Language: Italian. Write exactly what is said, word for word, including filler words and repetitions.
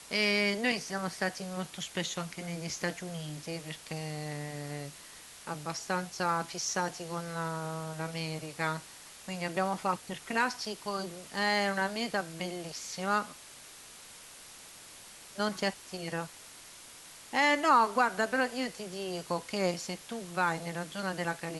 E noi siamo stati molto spesso anche negli Stati Uniti perché abbastanza fissati con la- l'America. Quindi abbiamo fatto il classico, è una meta bellissima, non ti attira. Eh no, guarda, però io ti dico che se tu vai nella zona della California,